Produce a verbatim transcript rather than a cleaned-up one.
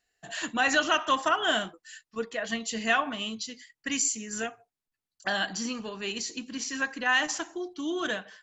Mas eu já estou falando, porque a gente realmente precisa uh, desenvolver isso e precisa criar essa cultura